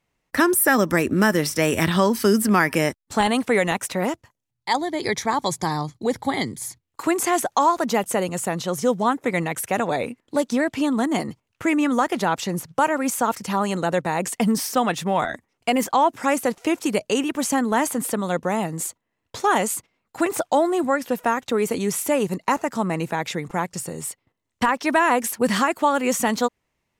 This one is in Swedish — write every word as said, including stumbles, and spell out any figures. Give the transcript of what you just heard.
Come celebrate Mother's Day at Whole Foods Market. Planning for your next trip? Elevate your travel style with Quince. Quince has all the jet-setting essentials you'll want for your next getaway, like European linen, premium luggage options, buttery soft Italian leather bags, and so much more. And is all priced at fifty to eighty percent less than similar brands. Plus, Quince only works with factories that use safe and ethical manufacturing practices. Pack your bags with high-quality essentials.